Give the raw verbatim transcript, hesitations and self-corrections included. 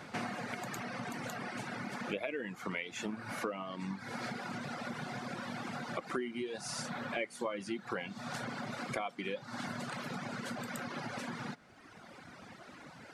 the header information from a previous X Y Z print, copied it,